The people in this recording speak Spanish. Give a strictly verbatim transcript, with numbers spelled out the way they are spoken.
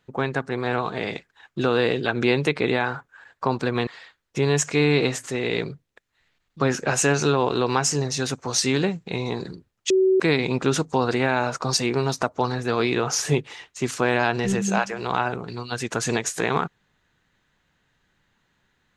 en cuenta primero eh, lo del ambiente, quería complementar. Tienes que, este, pues, hacerlo lo más silencioso posible. Eh, que incluso podrías conseguir unos tapones de oídos si, si fuera necesario, ¿no? Algo en una situación extrema.